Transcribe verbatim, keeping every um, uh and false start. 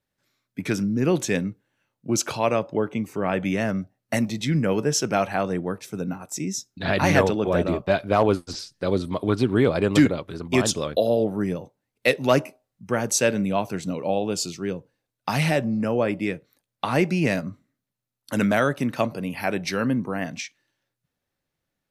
because Middleton was caught up working for I B M. And did you know this about how they worked for the Nazis? I had, I had no to look that idea. up. That that was that was was it real? I didn't Dude, look it up. It was mind blowing. It's all real. It, like Brad said in the author's note, all this is real. I had no idea. I B M, an American company, had a German branch